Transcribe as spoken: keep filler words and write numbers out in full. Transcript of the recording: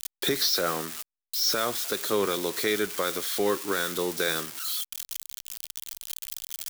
Pickstown, South Dakota, located by the Fort Randall Dam.